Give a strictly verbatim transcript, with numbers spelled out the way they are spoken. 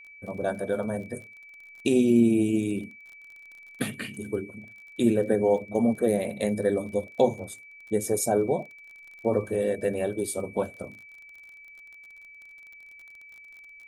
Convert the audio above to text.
nombré anteriormente, y, disculpa, y le pegó como que entre los dos ojos, y él se salvó porque tenía el visor puesto.